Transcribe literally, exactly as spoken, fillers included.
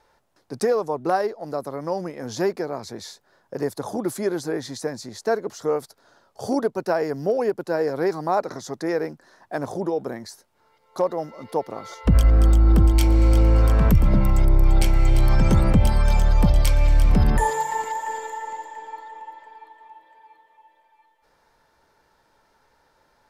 De teler wordt blij omdat Ranomi een zeker ras is. Het heeft een goede virusresistentie, sterk op schurft, goede partijen, mooie partijen, regelmatige sortering en een goede opbrengst. Kortom, een topras.